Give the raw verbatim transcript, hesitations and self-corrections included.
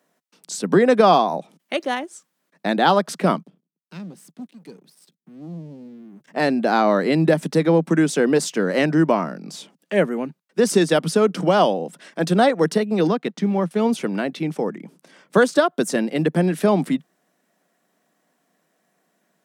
Sabrina Gall. Hey, guys. And Alex Kump. I'm a spooky ghost. Ooh. And our indefatigable producer, Mister Andrew Barnes. Hey, everyone. This is episode twelve, and tonight we're taking a look at two more films from nineteen forty. First up, it's an independent film featuring